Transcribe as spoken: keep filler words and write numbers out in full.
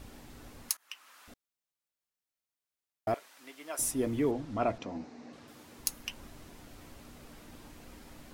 Nigi nya C M U Marathon.